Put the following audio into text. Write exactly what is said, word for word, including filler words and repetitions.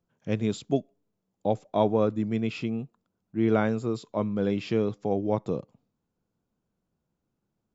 and he spoke of our diminishing reliance on Malaysia for water.